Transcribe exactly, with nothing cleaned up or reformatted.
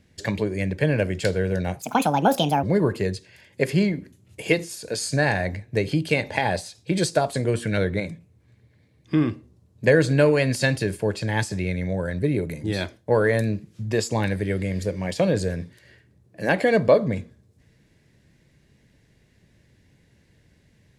completely independent of each other. They're not sequential like most games are. When we were kids, if he hits a snag that he can't pass, he just stops and goes to another game. Hmm. There's no incentive for tenacity anymore in video games. Yeah. Or in this line of video games that my son is in. And that kind of bugged me.